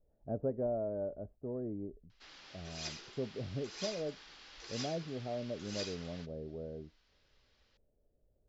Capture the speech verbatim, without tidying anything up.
That's like a a story. Um, so it's kind of like, imagine How I Met Your Mother in one way, whereas